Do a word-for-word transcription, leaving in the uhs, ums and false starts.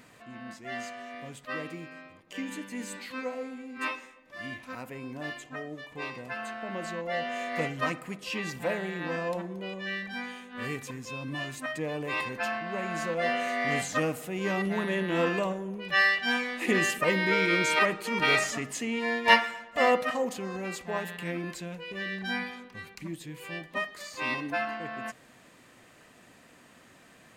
Eames is most ready and cute at his trade, he having a toll called a tomazor, the like which is very well known. It is a most delicate razor, reserved for young women alone. His fame being spread through the city, a poulterer's wife came to him, both beautiful, buxom and pretty.